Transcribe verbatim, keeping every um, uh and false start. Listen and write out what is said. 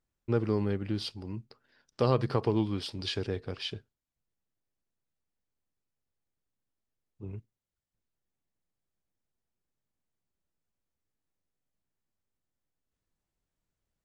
bile olmayabiliyorsun bunun. Daha bir kapalı oluyorsun dışarıya karşı. Hı.